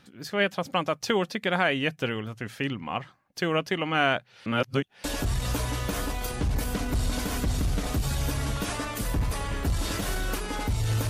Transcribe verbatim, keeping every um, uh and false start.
Vi ska vara helt transparenta. Tor tycker det här är jätteroligt att vi filmar. Tor har till och med...